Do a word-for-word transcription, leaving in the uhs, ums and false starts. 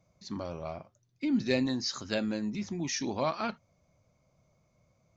Deg tmurt meṛṛa, imdanen ssexdamen di tmucuha aṭas.